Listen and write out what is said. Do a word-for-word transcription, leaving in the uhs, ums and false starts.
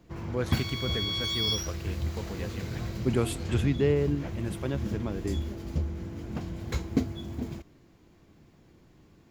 ¿Vos qué equipo te gusta así Europa? ¿Qué equipo apoyas siempre? Pues yo, yo soy del, en España soy del Madrid.